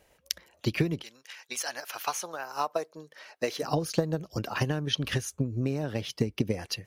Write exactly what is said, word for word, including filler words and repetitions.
Die Königin ließ eine Verfassung erarbeiten, welche Ausländern und einheimischen Christen mehr Rechte gewährte.